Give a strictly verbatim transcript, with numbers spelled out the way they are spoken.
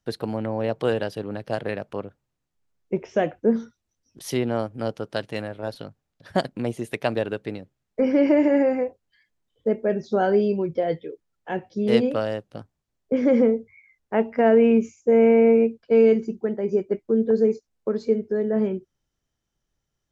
pues como no voy a poder hacer una carrera por... Exacto. Sí, no, no, total, tienes razón. Me hiciste cambiar de opinión. Te persuadí, muchacho. Aquí, Epa, epa. acá dice que el cincuenta y siete punto seis por ciento de la gente